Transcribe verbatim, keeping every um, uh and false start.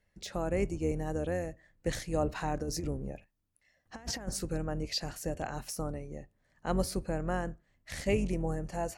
چاره دیگه ای نداره به خیال پردازی رو میاره. هرچند سوپرمن یک شخصیت افسانه‌ایه، اما سوپرمن خیلی مهمتر از